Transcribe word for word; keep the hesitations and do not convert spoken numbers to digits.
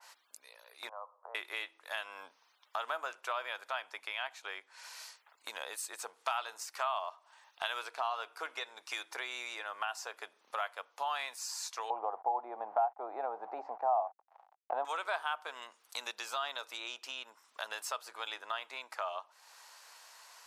you know, it, it and I remember driving at the time thinking, actually, you know, it's it's a balanced car. And it was a car that could get into Q three, you know, Massa could rack up points, Stroll got a podium in Baku, you know, it was a decent car. And then whatever happened in the design of the eighteen and then subsequently the nineteen car,